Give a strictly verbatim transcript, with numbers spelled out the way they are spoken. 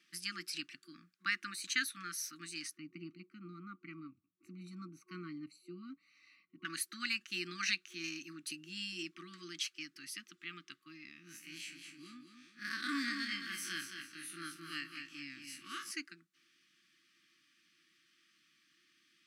сделать реплику. Поэтому сейчас у нас в музее стоит реплика, но она прямо соблюдена досконально все. Там и столики, и ножики, и утюги, и проволочки. То есть это прямо такой... У нас бывают такие ситуации, когда